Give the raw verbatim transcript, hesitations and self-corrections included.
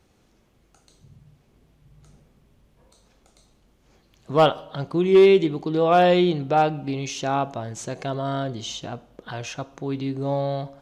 Voilà, un collier, des boucles d'oreilles, une bague, une écharpe, un sac à main, des chap- un chapeau et des gants,